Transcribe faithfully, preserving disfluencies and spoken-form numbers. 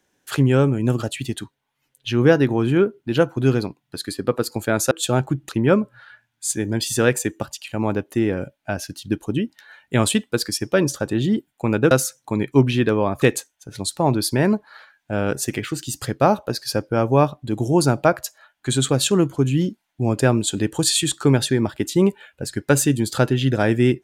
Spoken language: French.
freemium, une offre gratuite et tout. J'ai ouvert des gros yeux, déjà pour deux raisons. Parce que c'est pas parce qu'on fait un SaaS sur un coût de premium, c'est, même si c'est vrai que c'est particulièrement adapté euh, à ce type de produit. Et ensuite, parce que c'est pas une stratégie qu'on adopte, qu'on est obligé d'avoir un tête. Ça se lance pas en deux semaines. Euh, c'est quelque chose qui se prépare parce que ça peut avoir de gros impacts, que ce soit sur le produit ou en termes sur des processus commerciaux et marketing, parce que passer d'une stratégie drivée